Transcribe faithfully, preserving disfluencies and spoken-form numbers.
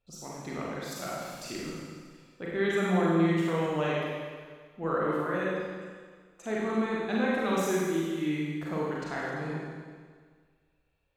just want to do other stuff too. Like there is a more neutral, like, we're over it type moment. And that can also be co-retirement.